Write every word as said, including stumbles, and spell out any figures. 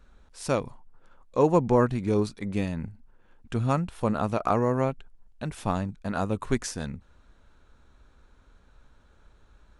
So, overboard he goes again, to hunt for another Ararat and find another quicksand.